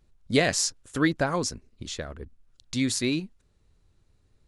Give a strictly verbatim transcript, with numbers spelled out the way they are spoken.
"Yes, three thousand," he shouted. "Do you see?"